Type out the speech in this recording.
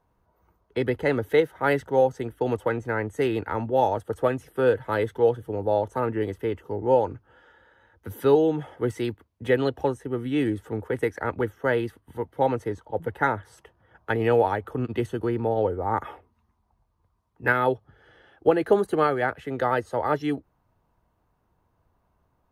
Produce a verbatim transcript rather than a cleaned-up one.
It became the fifth highest grossing film of twenty nineteen and was the twenty-third highest grossing film of all time during its theatrical run. The film received generally positive reviews from critics and with praise for performances of the cast. And you know what, I couldn't disagree more with that. Now, when it comes to my reaction, guys, so as you